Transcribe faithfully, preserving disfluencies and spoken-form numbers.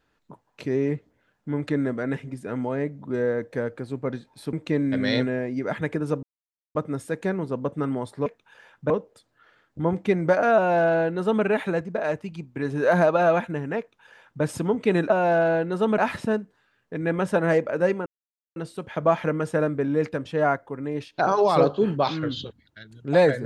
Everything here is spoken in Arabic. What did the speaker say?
اوكي. ممكن نبقى نحجز امواج آه، ك كسوبر سو- ممكن تمام. آه، يبقى احنا كده ظبطنا السكن وظبطنا المواصلات بقى. ممكن بقى نظام الرحلة دي بقى تيجي برزقها بقى واحنا هناك. بس ممكن ال- آه، نظام الأحسن إن مثلا هيبقى دايما الصبح بحر، مثلا بالليل تمشية على الكورنيش. لا، هو على صبح طول بحر امم الصبح، يعني البحر لازم